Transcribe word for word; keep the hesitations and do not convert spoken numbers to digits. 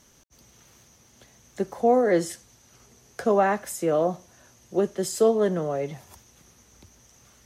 The core is coaxial with the solenoid.